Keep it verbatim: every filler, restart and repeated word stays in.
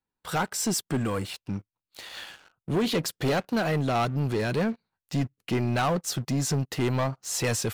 Praxis beleuchten, wo ich Experten einladen werde, die genau zu diesem Thema sehr, sehr